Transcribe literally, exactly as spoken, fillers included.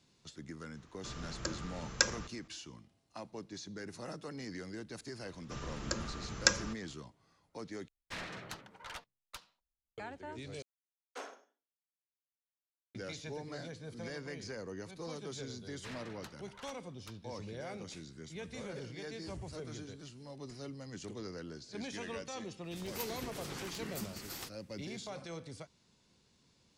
στον κυβερνητικό συνασπισμό προκύψουν από τη συμπεριφορά των ίδιων, διότι αυτοί θα έχουν το πρόβλημα. Σας υπενθυμίζω ότι ο... Ας πούμε, δεν, δεν ξέρω, γι' αυτό θα το συζητήσουμε αργότερα. Όχι, τώρα θα το συζητήσουμε. Όχι, δεν θα το συζητήσουμε. Γιατί, τώρα, γιατί, γιατί το αποφεύγετε. Θα το συζητήσουμε όποτε θέλουμε εμείς, όποτε δεν λες. Εμείς σας ρωτάμε στον ελληνικό λαό να απαντήσετε σε μένα. Είπατε ότι θα...